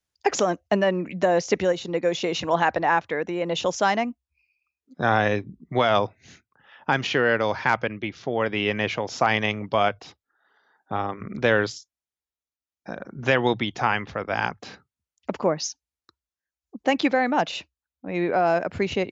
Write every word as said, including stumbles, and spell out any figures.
Excellent. And then the stipulation negotiation will happen after the initial signing? Uh, well, I'm sure it'll happen before the initial signing, but um, there's uh, there will be time for that. Of course. Thank you very much. We uh, appreciate